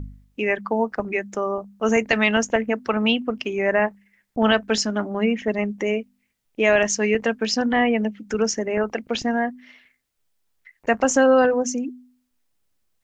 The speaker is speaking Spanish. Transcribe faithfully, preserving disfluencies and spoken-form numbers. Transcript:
y ver cómo cambió todo. O sea, y también nostalgia por mí, porque yo era una persona muy diferente y ahora soy otra persona y en el futuro seré otra persona. ¿Te ha pasado algo así?